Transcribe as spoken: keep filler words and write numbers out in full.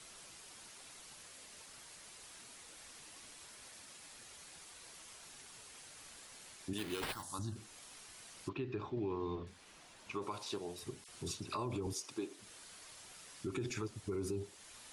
Oui, bien sûr, vas-y. Ok, Tejo, euh, tu vas partir en, en site A ou bien en site B? Lequel tu vas sécuriser?